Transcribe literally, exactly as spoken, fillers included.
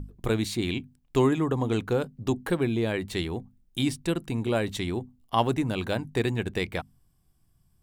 പ്രവിശ്യയിൽ തൊഴിലുടമകൾക്ക് ദുഃഖവെള്ളിയാഴ്ചയോ ഈസ്റ്റർ തിങ്കളാഴ്ചയോ അവധി നൽകാൻ തിരഞ്ഞെടുത്തേക്കാം.